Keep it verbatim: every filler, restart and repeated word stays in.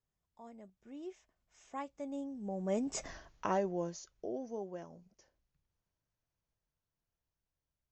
On a brief, frightening moment, I was overwhelmed.